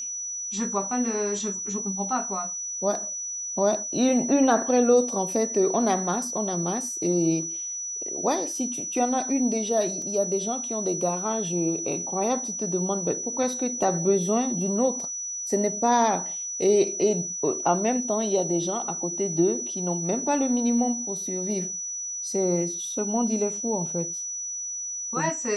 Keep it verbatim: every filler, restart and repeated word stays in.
Je vois pas le... Je, je comprends pas, quoi. Ouais, ouais. Une, une après l'autre, en fait, euh, on amasse, on amasse. Et euh, ouais, si tu, tu en as une déjà, il y, y a des gens qui ont des garages euh, incroyables, tu te demandes ben, pourquoi est-ce que tu as besoin d'une autre? Ce n'est pas... Et, et euh, en même temps, il y a des gens à côté d'eux qui n'ont même pas le minimum pour survivre. C'est, ce monde, il est fou, en fait. Ouais, c'est